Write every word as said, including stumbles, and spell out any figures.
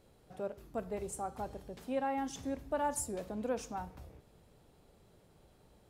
përderisa katër të tjera janë shtyr për arsye të ndryshme.